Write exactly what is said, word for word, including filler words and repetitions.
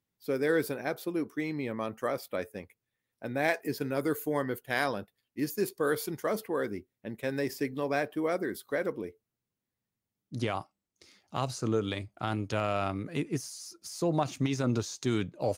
So there is an absolute premium on trust, I think. And that is another form of talent. Is this person trustworthy? And can they signal that to others credibly? Yeah, absolutely. And um, it, it's so much misunderstood of